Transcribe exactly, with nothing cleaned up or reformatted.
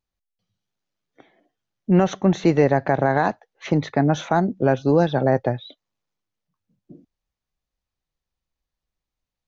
No es considera carregat fins que no es fan les dues aletes.